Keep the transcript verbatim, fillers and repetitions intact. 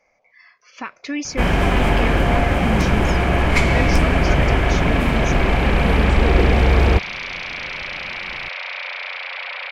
Factory certified aircraft engines, personal protection means